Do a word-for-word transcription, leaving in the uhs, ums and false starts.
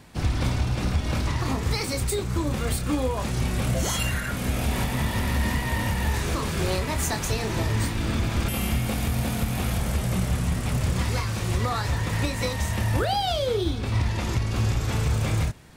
Oh, this is too cool for school. Oh man, that sucks and blows. Laws of physics. Whee!